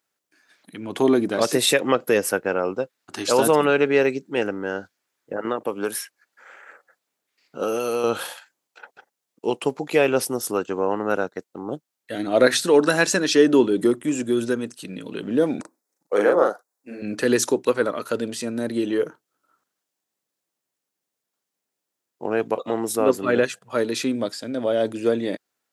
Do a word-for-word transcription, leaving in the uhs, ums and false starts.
E, motorla gidersin. Ateş yakmak da yasak herhalde. Ateş e, o zaman öyle bir yere gitmeyelim ya. Yani ne yapabiliriz? Ee, o topuk yaylası nasıl acaba? Onu merak ettim ben. Yani araştır, orada her sene şey de oluyor. Gökyüzü gözlem etkinliği oluyor, biliyor musun? Öyle mi? Hmm, teleskopla falan akademisyenler geliyor. Oraya bakmamız lazım. Paylaş, paylaşayım bak, sen de bayağı güzel yani.